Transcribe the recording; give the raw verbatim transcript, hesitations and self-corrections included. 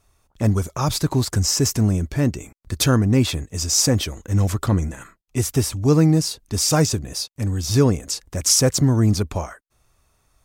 And with obstacles consistently impending, determination is essential in overcoming them. It's this willingness, decisiveness, and resilience that sets Marines apart.